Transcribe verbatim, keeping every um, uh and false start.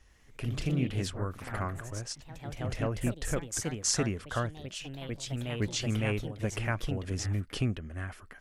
continued his work of conquest until he took the city of Carthage, which he made the capital of his new kingdom in Africa.